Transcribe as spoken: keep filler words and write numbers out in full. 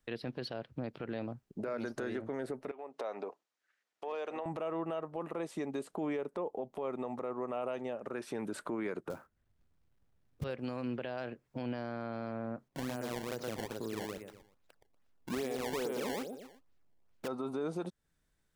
¿Quieres empezar? No hay problema. Por mí Dale, está entonces yo bien. comienzo preguntando. ¿Poder nombrar un árbol recién descubierto o poder nombrar una araña recién descubierta? Poder nombrar una, una elaboración descubierta. Bien, bueno. Las dos deben ser